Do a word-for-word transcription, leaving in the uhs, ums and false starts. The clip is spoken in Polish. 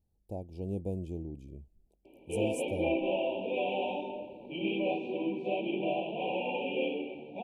tak, że nie będzie ludzi. Zaiste